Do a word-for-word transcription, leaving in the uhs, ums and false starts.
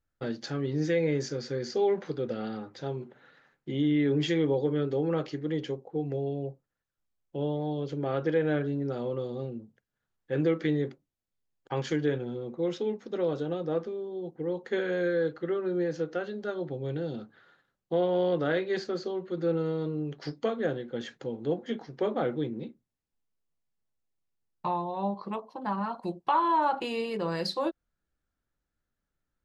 아, 참 인생에 있어서의 소울푸드다. 참 이 음식을 먹으면 너무나 기분이 좋고 뭐 어, 좀 아드레날린이 나오는 엔돌핀이 방출되는 그걸 소울푸드라고 하잖아. 나도 그렇게 그런 의미에서 따진다고 보면은 어, 나에게 있어 소울푸드는 국밥이 아닐까 싶어. 너 혹시 국밥 알고 있니? 어, 그렇구나. 국밥이 너의